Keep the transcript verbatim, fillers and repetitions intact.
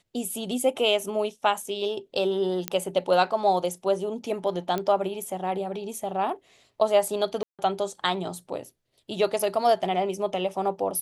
Y sí dice que es muy fácil el que se te pueda como después de un tiempo de tanto abrir y cerrar y abrir y cerrar, o sea, si no te dura tantos años, pues. Y yo que soy como de tener el mismo teléfono por